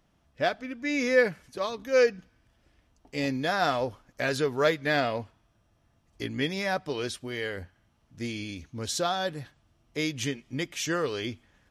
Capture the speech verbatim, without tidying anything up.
Happy to be here. It's all good. And now, as of right now, in Minneapolis, where the Mossad agent Nick Shirley